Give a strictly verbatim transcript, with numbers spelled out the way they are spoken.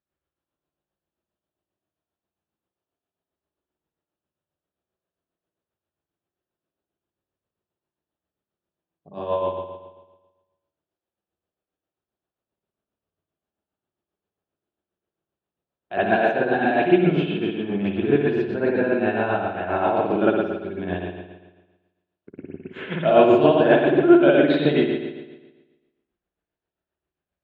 آه. أنا أنا أكيد مش مش مش بتفرق السذاجة ده إن أنا يعني هاقعد أقول لك بس في دماغي. آه بالضبط يعني أديك شايف.